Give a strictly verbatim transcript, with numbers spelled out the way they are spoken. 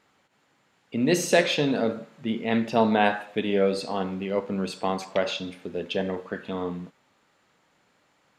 In this section of the M T E L Math videos on the open response questions for the general curriculum,